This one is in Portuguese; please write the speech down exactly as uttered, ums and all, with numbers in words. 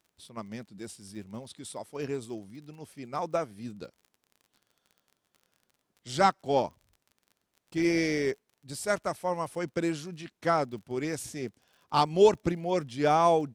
relacionamento desses irmãos que só foi resolvido no final da vida. Jacó, que de certa forma foi prejudicado por esse amor primordial